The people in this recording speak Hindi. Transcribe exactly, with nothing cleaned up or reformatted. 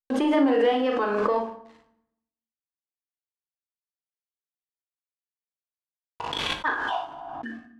चीजें मिल जाएंगी अपन को।